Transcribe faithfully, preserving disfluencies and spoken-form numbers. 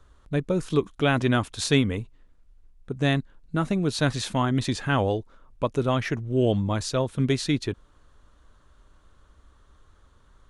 They both looked glad enough to see me, but then nothing would satisfy Missus Howell but that I should warm myself and be seated.